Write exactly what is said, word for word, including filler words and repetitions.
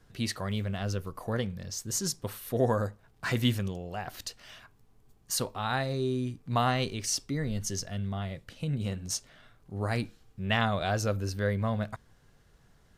Peace Corps, and even as of recording this, this is before I've even left. So I, my experiences and my opinions right now, as of this very moment,